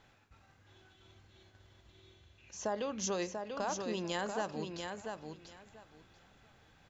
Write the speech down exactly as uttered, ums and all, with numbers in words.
салют джой как меня зовут